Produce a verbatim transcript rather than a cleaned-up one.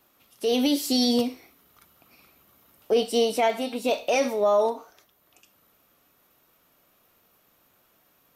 J V C, which is I think it's an Evo.